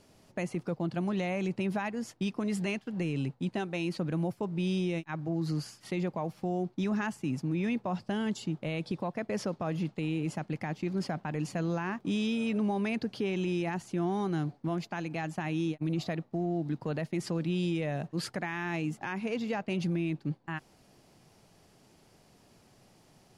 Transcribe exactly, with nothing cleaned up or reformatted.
específica contra a mulher, ele tem vários ícones dentro dele. E também sobre homofobia, abusos, seja qual for, e o racismo. E o importante é que qualquer pessoa pode ter esse aplicativo no seu aparelho celular e no momento que ele aciona, vão estar ligados aí ao Ministério Público, a Defensoria, os C R A S, a rede de atendimento a